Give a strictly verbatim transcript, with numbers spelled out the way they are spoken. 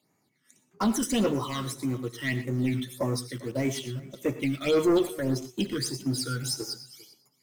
Unsustainable harvesting of rattan can lead to forest degradation, affecting overall forest ecosystem services.